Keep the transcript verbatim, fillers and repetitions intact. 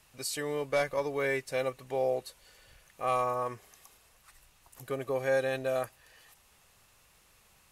the steering wheel back all the way, tighten up the bolt. Um, I'm going to go ahead and uh,